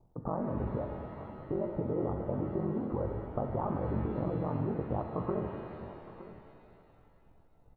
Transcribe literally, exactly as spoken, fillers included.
Finally, check. Stay up to date on everything Geekwood by downloading the Amazon Music app for free.